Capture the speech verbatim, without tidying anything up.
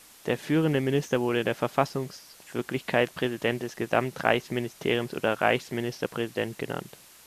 Der führende Minister wurde in der Verfassungswirklichkeit Präsident des Gesamtreichsministeriums oder Reichsministerpräsident genannt.